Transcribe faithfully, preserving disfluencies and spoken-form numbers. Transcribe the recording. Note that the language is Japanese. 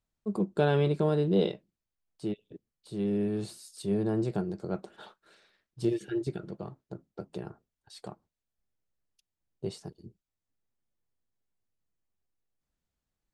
韓国からアメリカまでで、じゅう、じゅう、じゅう何時間でかかったな。じゅうさんじかんとかだったっけな。確か。でしたね。